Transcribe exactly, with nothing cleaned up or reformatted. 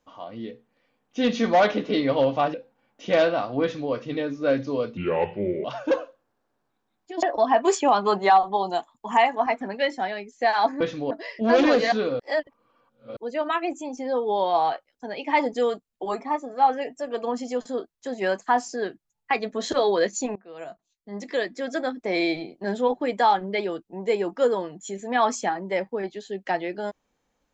行业。进去 marketing 以后，我发现天哪，为什么我天天都在做 Diablo 啊？就是我还不喜欢做 Diablo 呢，我还我还可能更喜欢用 Excel。为什么？我也是。呃，我觉得 marketing 其实我可能一开始就我一开始知道这这个东西，就是就觉得它是它已经不适合我的性格了。你这个就真的得能说会道，你得有你得有各种奇思妙想，你得会就是感觉跟